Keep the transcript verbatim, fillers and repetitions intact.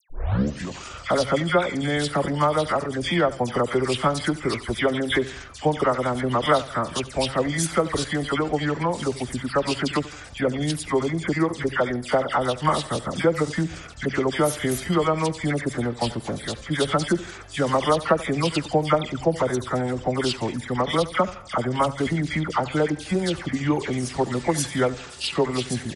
A la salida, Inés Arrimadas arremetía contra Pedro Sánchez, pero especialmente contra Grande Marlaska. Responsabiliza al presidente del gobierno de justificar los hechos y al ministro del Interior de calentar a las masas, de advertir de que lo que hace el ciudadano tiene que tener consecuencias. Pide a Sánchez y a Marlaska que no se escondan y comparezcan en el Congreso, y que Marlaska, además de dimitir, aclare quién escribió el informe policial sobre los incidentes.